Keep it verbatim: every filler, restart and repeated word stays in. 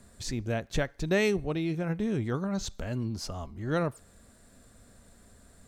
receive that check today. What are you going to do? You're going to spend some. You're going to